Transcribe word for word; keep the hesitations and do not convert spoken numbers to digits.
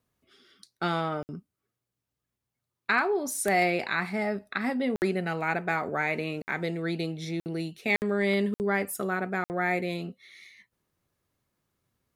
Um, I will say I have I have been reading a lot about writing. I've been reading Julie Cameron, who writes a lot about writing.